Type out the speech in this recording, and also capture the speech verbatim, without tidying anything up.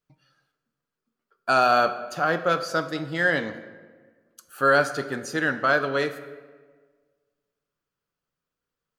uh, type up something here and for us to consider. And by the way,